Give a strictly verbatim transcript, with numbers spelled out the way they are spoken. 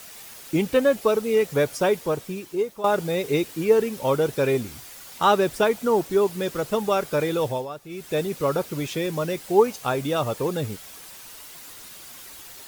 Internet પરની એક website પરથી એકવાર મેં એક ઇયરિંગ ઓર્ડર કરેલી. આ વેબસાઇટનો ઉપયોગ મેં પ્રથમવાર કરેલો હોવાથી તેની પ્રોડક્ટ વિશે મને કોઈ જ આઈડિયા હતો નહીં.